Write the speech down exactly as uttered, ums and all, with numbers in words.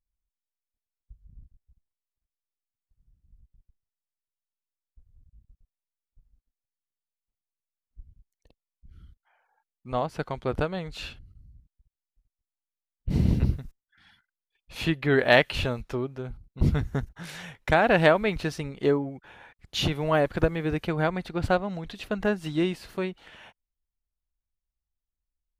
Nossa, completamente. Figure action, tudo. Cara, realmente, assim, eu tive uma época da minha vida que eu realmente gostava muito de fantasia e isso foi